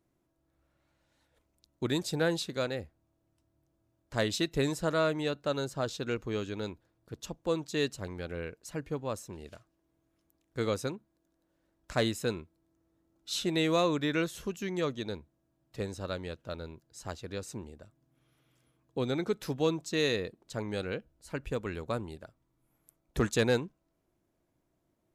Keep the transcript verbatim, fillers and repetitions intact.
우린 지난 시간에 다윗이 된 사람이었다는 사실을 보여주는 그 첫 번째 장면을 살펴보았습니다. 그것은 다윗은 신의와 의리를 소중히 여기는 된 사람이었다는 사실이었습니다. 오늘은 그 두 번째 장면을 살펴보려고 합니다. 둘째는